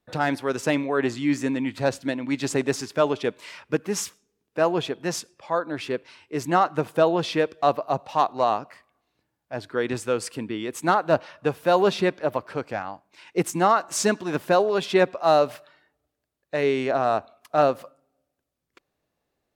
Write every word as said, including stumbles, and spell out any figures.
times where the same word is used in the New Testament, and we just say this is fellowship. But this fellowship, this partnership, is not the fellowship of a potluck, as great as those can be. It's not the, the fellowship of a cookout. It's not simply the fellowship of a uh, of